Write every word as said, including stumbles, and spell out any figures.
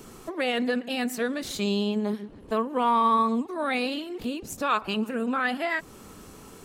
Random answer machine. The wrong brain keeps talking through my head.